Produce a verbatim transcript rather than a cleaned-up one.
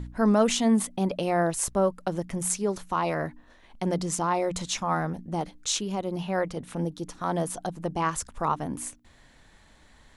Her motions and air spoke of the concealed fire and the desire to charm that she had inherited from the gitanas of the Basque province.